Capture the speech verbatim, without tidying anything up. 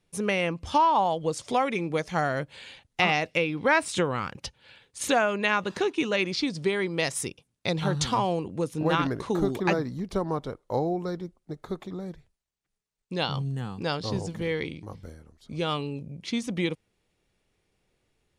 man, Paul, was flirting with her at a restaurant. So now the cookie lady, she was very messy, and her uh-huh. tone was Wait not a minute. cool. Cookie lady, I, you talking about that old lady, the cookie lady? No, no, no. She's oh, okay. a very My bad. I'm sorry. young. She's a beautiful.